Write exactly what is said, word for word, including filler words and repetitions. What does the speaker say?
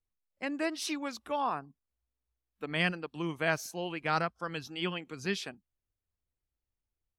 and then she was gone. The man in the blue vest slowly got up from his kneeling position.